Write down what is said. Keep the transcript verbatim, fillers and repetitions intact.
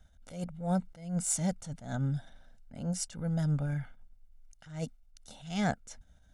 They'd want things said to them, things to remember. I can't.